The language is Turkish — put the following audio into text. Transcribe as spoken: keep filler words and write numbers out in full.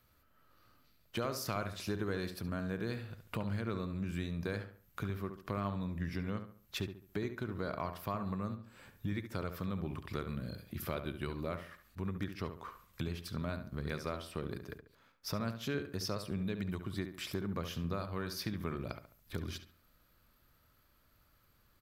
Caz tarihçileri ve eleştirmenleri Tom Harrell'ın müziğinde Clifford Brown'un gücünü, Chet Baker ve Art Farmer'ın lirik tarafını bulduklarını ifade ediyorlar. Bunu birçok eleştirmen ve yazar söyledi. Sanatçı esas ününe bin dokuz yüz yetmişlerin başında Horace Silver'la çalıştı.